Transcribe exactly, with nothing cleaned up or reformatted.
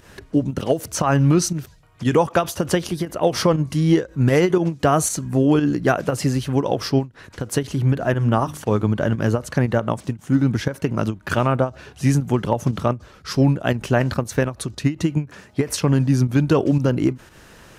obendrauf zahlen müssen. Jedoch gab es tatsächlich jetzt auch schon die Meldung, dass wohl, ja, dass sie sich wohl auch schon tatsächlich mit einem Nachfolger, mit einem Ersatzkandidaten auf den Flügeln beschäftigen. Also Granada, sie sind wohl drauf und dran, schon einen kleinen Transfer noch zu tätigen, jetzt schon in diesem Winter, um dann eben